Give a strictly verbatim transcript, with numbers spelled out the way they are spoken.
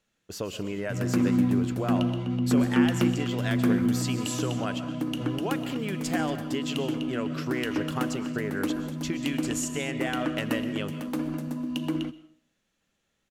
with social media, as I see that you do as well. So as a digital expert who's seen so much, what can you tell digital, you know, creators or content creators to do to stand out and then, you know,